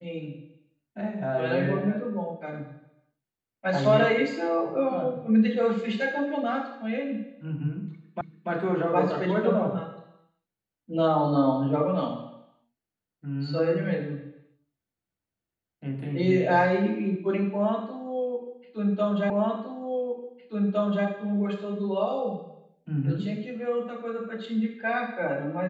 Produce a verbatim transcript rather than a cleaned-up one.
sim. É, aí Voleibol é é. muito bom, cara. Mas Aí. fora isso, eu, Ah, eu, eu, me dediquei- eu fiz até campeonato com ele. uhum. Mas tu joga outra Participei de coisa ou não? campeonato. Não, não, não jogo não. Só ele Hum, mesmo. E entendi. aí, e por enquanto, tu então já, enquanto, tu então já que tu não gostou do LoL, eu tinha Uhum. que ver outra coisa pra te indicar, cara. Mas